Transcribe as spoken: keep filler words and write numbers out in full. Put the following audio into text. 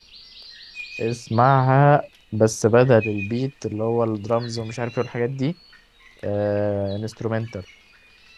اسمعها، بس بدل البيت اللي هو الدرامز ومش عارف ايه والحاجات دي، آه انسترومنتال.